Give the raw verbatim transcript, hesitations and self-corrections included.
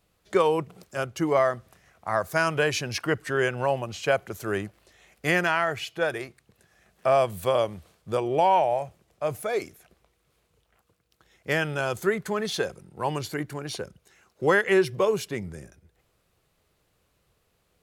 Go uh, to our, our foundation scripture in Romans chapter three in our study of um, the law of faith. In uh, three twenty-seven, Romans three twenty-seven, where is boasting then?